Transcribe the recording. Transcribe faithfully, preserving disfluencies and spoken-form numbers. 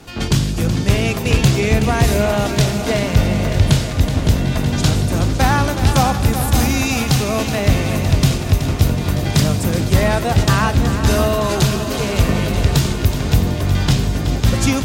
You make me get right up and dance, just to balance off your sweet romance. Well, together I just know we can, but you